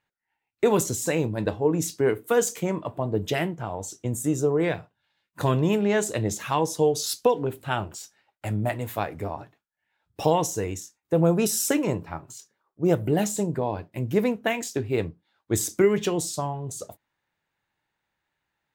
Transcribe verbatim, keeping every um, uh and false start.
It was the same when the Holy Spirit first came upon the Gentiles in Caesarea. Cornelius and his household spoke with tongues and magnified God. Paul says that when we sing in tongues, we are blessing God and giving thanks to Him with spiritual songs of